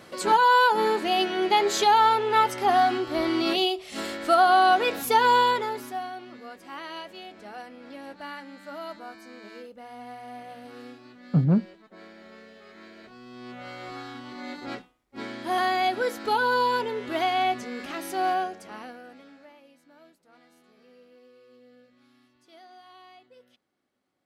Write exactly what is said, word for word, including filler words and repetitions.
Dwarving then shone that company, for its son, oh son, what have you done? You're bound for Botany Bay. Mm-hmm. I was born and bred in Castle Town and raised most honestly till I became